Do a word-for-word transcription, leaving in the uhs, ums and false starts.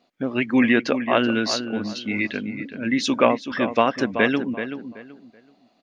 Er regulierte alles und jeden. Er ließ sogar private Bälle und